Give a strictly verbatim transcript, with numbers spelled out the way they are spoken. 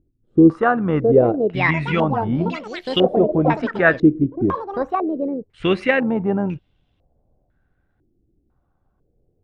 Sosyal medya, vizyon değil, sosyopolitik gerçekliktir. Sosyal medyanın Sosyal medyanın